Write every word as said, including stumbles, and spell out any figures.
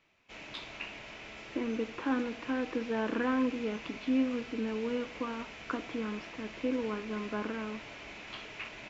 Pembe tano tatu za rangi ya kijivu zimewekwa kati ya mstatili wa zambarau.